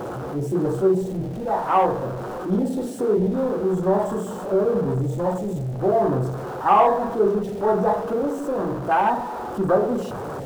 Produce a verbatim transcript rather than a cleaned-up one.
a sua estrutura alta. Isso seriam os nossos combos, os nossos bônus, algo que a gente pode acrescentar que vai deixar